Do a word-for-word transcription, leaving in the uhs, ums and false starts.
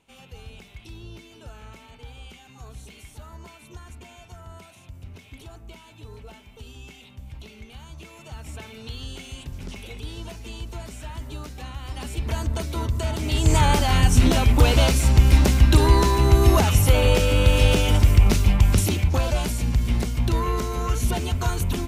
Y lo haremos si somos más de dos. Yo te ayudo a ti y me ayudas a mí. Qué divertido es ayudar, así pronto tú terminarás. Lo puedes tú hacer. Si puedes, tu sueño construir.